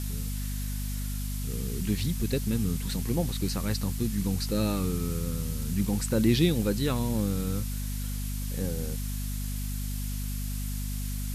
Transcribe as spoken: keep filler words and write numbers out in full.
euh, de vie, peut-être même tout simplement, parce que ça reste un peu du gangsta, euh, du gangsta léger, on va dire. Hein, euh, euh,